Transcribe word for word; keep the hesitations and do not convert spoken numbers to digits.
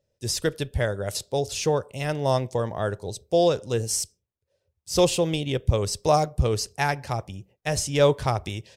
descriptive paragraphs, both short and long form articles, bullet lists, social media posts, blog posts, ad copy, S E O copy,